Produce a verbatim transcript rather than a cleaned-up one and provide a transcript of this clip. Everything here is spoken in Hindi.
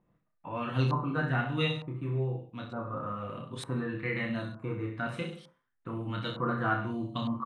और हल्का-फुल्का जादू है क्योंकि वो मतलब अ, उससे रिलेटेड है नर्क के देवता से, तो मतलब थोड़ा जादू, पंख